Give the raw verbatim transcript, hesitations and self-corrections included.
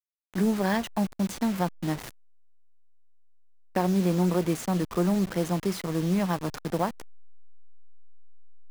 L'ouvrage en contient vingt-neuf. Parmi les nombreux dessins de colombes présentés sur le mur à votre droite,